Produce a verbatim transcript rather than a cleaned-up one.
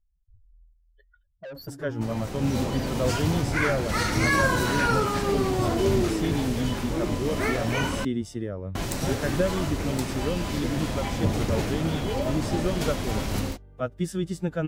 Скажем вам о том, что будет продолжение сериала, серии, увидите обзор и анонс серии сериала. И когда выйдет новый сезон или будет вообще продолжение, или сезон законов. Подписывайтесь на канал.